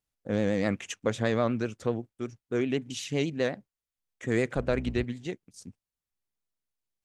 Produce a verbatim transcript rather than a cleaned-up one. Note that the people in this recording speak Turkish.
Ee, yani küçükbaş hayvandır, tavuktur. Böyle bir şeyle köye kadar gidebilecek misin?